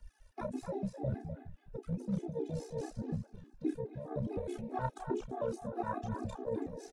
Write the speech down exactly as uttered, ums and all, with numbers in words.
At the same time, the Prince's religious system, different denomination baptized was the large auditoriums,